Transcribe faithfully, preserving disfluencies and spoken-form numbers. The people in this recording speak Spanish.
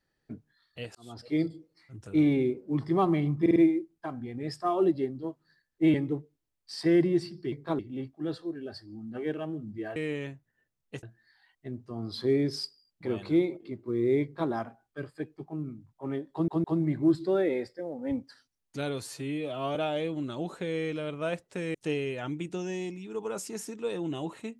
Eso. Más que eh, últimamente también he estado leyendo, leyendo series y películas sobre la Segunda Guerra Mundial. Eh, Entonces, creo bueno. que, que puede calar perfecto con, con, el, con, con, con mi gusto de este momento. Claro, sí, ahora es un auge, la verdad, este, este ámbito de libro, por así decirlo, es un auge.